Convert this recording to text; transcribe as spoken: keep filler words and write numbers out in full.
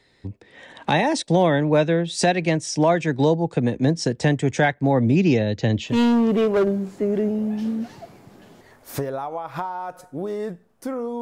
I asked Lauren whether, set against larger global commitments that tend to attract more media attention, fill our heart with truth.